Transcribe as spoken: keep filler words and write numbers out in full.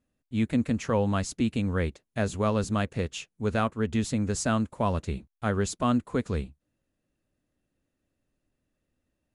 You can control my speaking rate, as well as my pitch, without reducing the sound quality. I respond quickly.